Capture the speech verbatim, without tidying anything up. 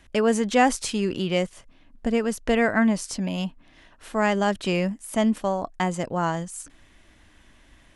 It was a jest to you, Edith, but it was bitter earnest to me, for I loved you, sinful as it was.